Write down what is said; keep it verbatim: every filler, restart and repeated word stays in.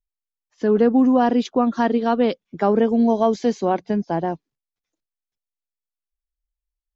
Zeure burua arriskuan jarri gabe, gaur egungo gauzez ohartzen zara.